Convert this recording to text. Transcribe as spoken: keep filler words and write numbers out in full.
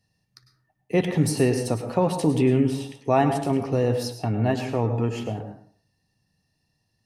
It consists of coastal dunes, limestone cliffs and natural bushland.